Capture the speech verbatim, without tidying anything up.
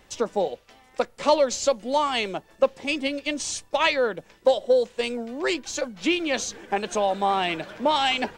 masterful, the colors sublime, the painting inspired, the whole thing reeks of genius, and it's all mine, mine,